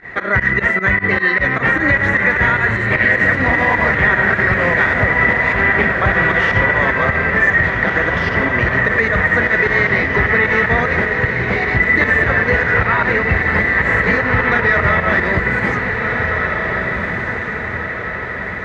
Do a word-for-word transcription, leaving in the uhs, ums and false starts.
Радостно и летом снег всегда здесь море разгорает. И подмышевывает, когда шумит, бьется к берегу прибой. Здесь отдыхают, сил набирают.